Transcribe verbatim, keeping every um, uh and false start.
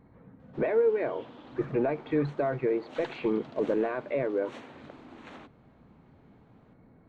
Very well. Would you like to start your inspection of the lab area?